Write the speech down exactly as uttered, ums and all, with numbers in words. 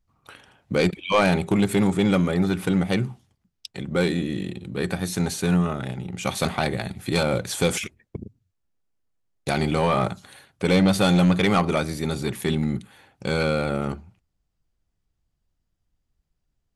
بقيت اللي هو يعني كل فين وفين لما ينزل فيلم حلو. الباقي بقيت احس ان السينما يعني مش احسن حاجه، يعني فيها اسفاف شوية. يعني اللي هو تلاقي مثلا لما كريم عبد العزيز ينزل فيلم، آه